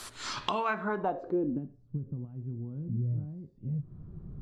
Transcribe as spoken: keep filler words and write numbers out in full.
Oh, I've heard that's good. That's with Elijah Wood, yes, right? Yes.